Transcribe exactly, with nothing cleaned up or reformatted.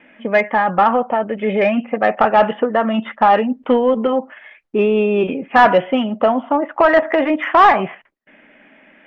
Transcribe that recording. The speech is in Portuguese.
que vai estar abarrotado de gente, você vai pagar absurdamente caro em tudo, e sabe assim? Então são escolhas que a gente faz.